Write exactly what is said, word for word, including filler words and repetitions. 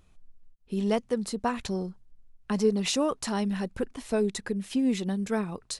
He led them to battle, and in a short time had put the foe to confusion and rout.